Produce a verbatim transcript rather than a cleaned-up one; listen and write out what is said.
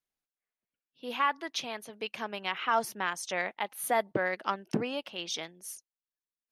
He had the chance of becoming a housemaster at Sedbergh on three occasions.